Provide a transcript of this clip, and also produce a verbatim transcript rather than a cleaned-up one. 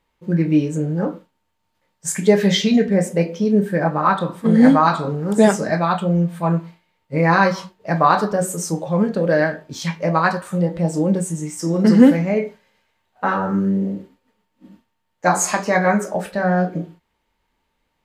gewesen, ne? Es gibt ja verschiedene Perspektiven für Erwartung, von mhm. Erwartungen. Ne? Es ja. ist so Erwartungen von, ja, ich erwarte, dass es so kommt oder ich habe erwartet von der Person, dass sie sich so und so mhm. verhält. Ähm, das hat ja ganz oft da